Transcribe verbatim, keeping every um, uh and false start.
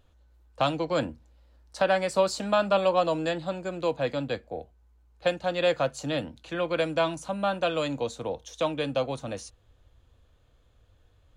당국은 차량에서 십만 달러가 넘는 현금도 발견됐고 펜타닐의 가치는 킬로그램당 삼만 달러인 것으로 추정된다고 전했습니다.